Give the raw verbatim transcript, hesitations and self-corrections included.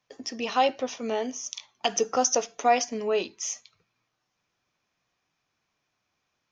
to be high performance at the cost of price and weight.